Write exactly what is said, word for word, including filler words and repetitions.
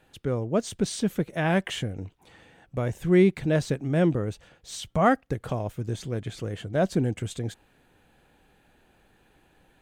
bill. What specific action by three Knesset members sparked the call for this legislation? That's an interesting